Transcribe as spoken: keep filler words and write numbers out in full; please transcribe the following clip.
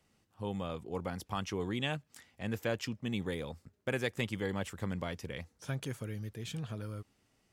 home of Orbán's Pancho Arena, and the Feldsút Mini Rail. Benedek, thank you very much for coming by today. Thank you for the invitation. Hello.